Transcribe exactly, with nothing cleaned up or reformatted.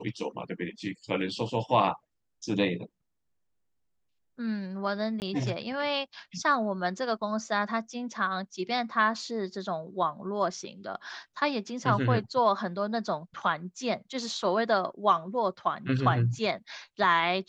一走嘛，对不对？去可能说说话之类的。嗯，我能理解，因为像我们这个公司啊，它经常，即便它是这种网络型的，它也经常会嗯哼哼，做很多那种团建，就是所谓的网络团嗯哼哼，团建，来